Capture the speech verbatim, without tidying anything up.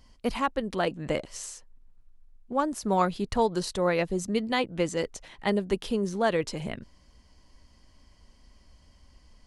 It happened like this. Once more he told the story of his midnight visit and of the king's letter to him.